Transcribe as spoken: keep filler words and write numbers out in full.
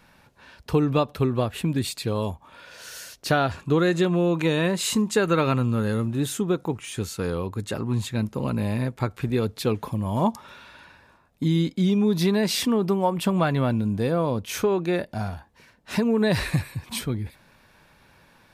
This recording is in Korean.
돌밥 돌밥 힘드시죠? 자, 노래 제목에 신자 들어가는 노래 여러분들이 수백 곡 주셨어요. 그 짧은 시간 동안에 박피디 어쩔 코너. 이 이무진의 신호등 엄청 많이 왔는데요. 추억의 아 행운의 추억이